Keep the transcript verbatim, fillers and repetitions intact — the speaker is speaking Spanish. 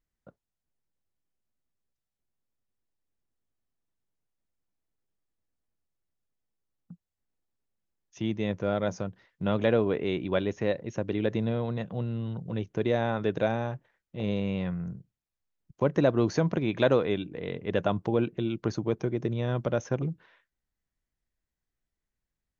Sí, tienes toda razón. No, claro, eh, igual ese- esa película tiene una, un- una historia detrás eh, fuerte la producción, porque claro, el, eh, era tan poco el, el presupuesto que tenía para hacerlo.